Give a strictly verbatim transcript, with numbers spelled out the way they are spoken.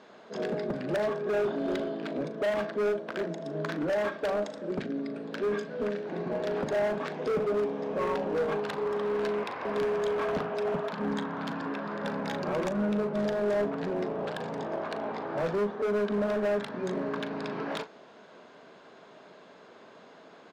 Love us, back us, love us, we can back to the stronger. I wanna look more like you. I wish it was more like you.